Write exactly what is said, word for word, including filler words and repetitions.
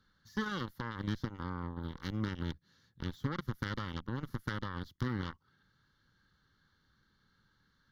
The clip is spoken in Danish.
sidder for ligesom at anmelde sorte forfattere eller brune forfatteres bøger.